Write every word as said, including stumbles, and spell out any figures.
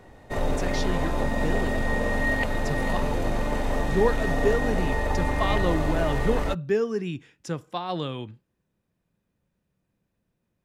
It's actually your ability to follow. Your ability to follow well. Your ability to follow